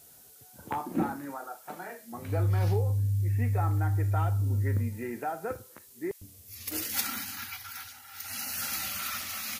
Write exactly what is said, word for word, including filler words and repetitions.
आपका आने वाला समय मंगलमय हो, इसी कामना के साथ मुझे दीजिए इजाजत।